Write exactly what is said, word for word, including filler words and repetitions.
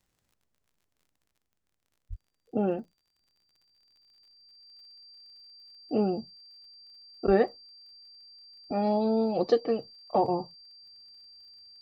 응, 응. 왜? 어, 어쨌든, 어어.